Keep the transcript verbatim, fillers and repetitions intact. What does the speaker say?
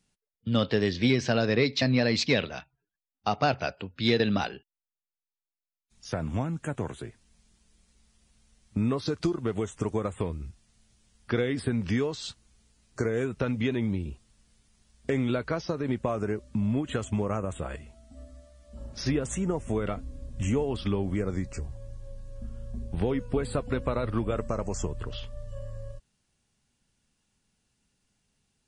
No te desvíes a la derecha ni a la izquierda. Aparta tu pie del mal. San Juan catorce. No se turbe vuestro corazón. ¿Creéis en Dios? Creed también en mí. En la casa de mi Padre muchas moradas hay. Si así no fuera, yo os lo hubiera dicho. Voy pues a preparar lugar para vosotros.